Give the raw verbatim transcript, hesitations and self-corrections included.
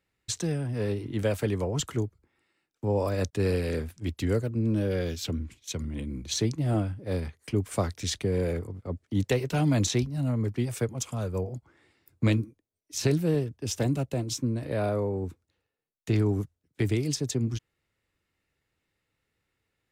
I hvert fald i vores klub, hvor at, øh, vi dyrker den øh, som, som en seniorklub øh, faktisk. Øh, og i dag der er man senior, når man bliver femogtredive år. Men selve standarddansen er jo, det er jo bevægelse til musik.